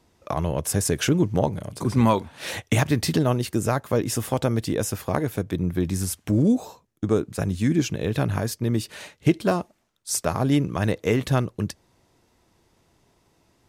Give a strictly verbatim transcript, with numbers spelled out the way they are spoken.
Arno Orzesek. Schönen guten Morgen, Herr Orzesek. Guten Morgen. Ich habe den Titel noch nicht gesagt, weil ich sofort damit die erste Frage verbinden will. Dieses Buch über seine jüdischen Eltern heißt nämlich Hitler, Stalin, meine Eltern und